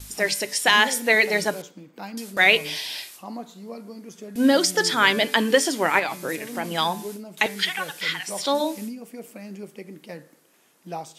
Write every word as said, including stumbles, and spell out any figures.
there's success, there, there's a, right? How much you are going to study. Most of the time, and, and this is where I operated from, y'all, I put it on a pedestal. Any of your friends who have taken C A T last year?